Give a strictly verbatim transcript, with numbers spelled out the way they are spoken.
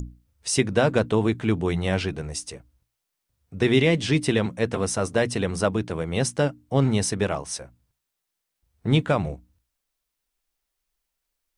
всегда готовый к любой неожиданности. Доверять жителям этого создателям забытого места он не собирался. Никому.